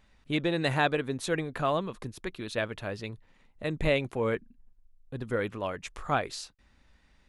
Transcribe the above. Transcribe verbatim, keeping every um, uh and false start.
He had been in the habit of inserting a column of conspicuous advertising and paying for it at a very large price.